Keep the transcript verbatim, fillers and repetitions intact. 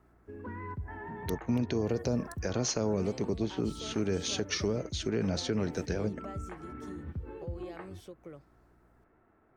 Dokumentu horretan errazago aldatuko duzu zure sexua zure nazionalitatea baino.